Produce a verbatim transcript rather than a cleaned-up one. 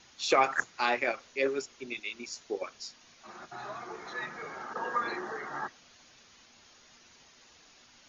shots I have ever seen in any sport.